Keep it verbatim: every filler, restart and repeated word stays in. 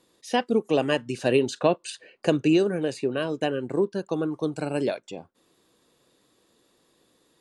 S'ha proclamat diferents cops campiona nacional tant en ruta com en contrarellotge.